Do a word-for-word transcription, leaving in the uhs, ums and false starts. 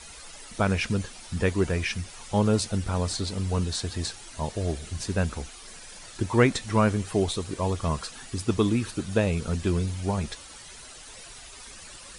Banishment and degradation, honours and palaces and wonder cities are all incidental. The great driving force of the oligarchs is the belief that they are doing right.